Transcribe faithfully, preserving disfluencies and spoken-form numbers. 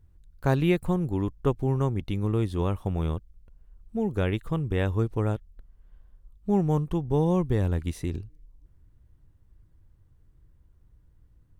কালি এখন গুৰুত্বপূৰ্ণ মিটিঙলৈ যোৱাৰ সময়ত মোৰ গাড়ীখন বেয়া হৈ পৰাত মোৰ মনটো বৰ বেয়া লাগিছিল।